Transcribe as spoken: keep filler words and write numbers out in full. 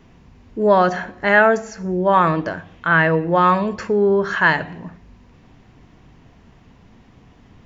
What else would I want to have?